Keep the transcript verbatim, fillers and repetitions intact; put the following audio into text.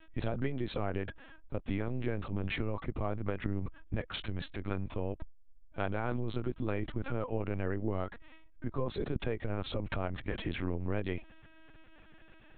It had been decided that the young gentleman should occupy the bedroom next to Mister Glenthorpe, and Anne was a bit late with her ordinary work, because it had taken her some time to get his room ready.